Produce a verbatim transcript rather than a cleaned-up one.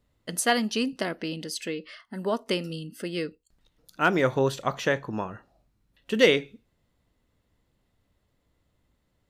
in cell and gene therapy industry and what they mean for you. I'm your host Akshay Kumar. Today,